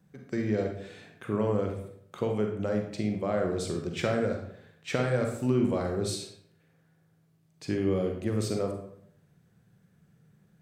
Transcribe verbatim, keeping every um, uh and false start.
The uh, corona COVID nineteen virus, or the China China flu virus, to uh, give us enough